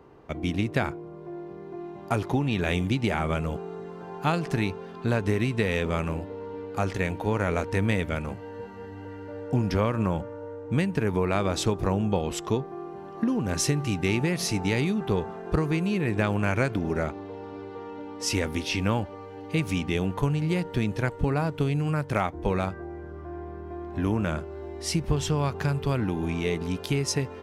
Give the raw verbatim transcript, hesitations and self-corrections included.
abilità. Alcuni la invidiavano, altri la deridevano, altri ancora la temevano. Un giorno, mentre volava sopra un bosco, Luna sentì dei versi di aiuto provenire da una radura. Si avvicinò e vide un coniglietto intrappolato in una trappola. Luna si posò accanto a lui e gli chiese